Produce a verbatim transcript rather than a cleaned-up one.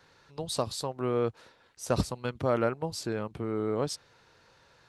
Non, ça ressemble, ça ressemble même pas à l'allemand, c'est un peu. Ouais,